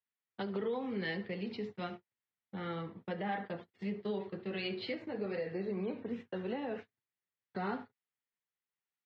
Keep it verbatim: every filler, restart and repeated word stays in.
огромное количество э, подарков, цветов, которые я, честно говоря, даже не представляю, как